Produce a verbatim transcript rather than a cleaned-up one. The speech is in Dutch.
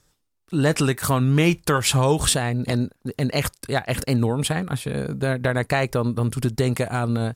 letterlijk gewoon meters hoog zijn en, en echt, ja, echt enorm zijn. Als je daar, daarnaar kijkt, dan, dan doet het denken aan, uh,